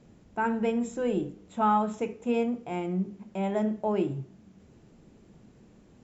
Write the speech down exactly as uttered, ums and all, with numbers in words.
Tan Beng Swee Chau Sik Ting and Alan Oei